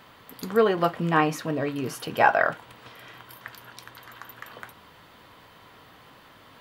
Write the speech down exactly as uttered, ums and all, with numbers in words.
really look nice when they're used together.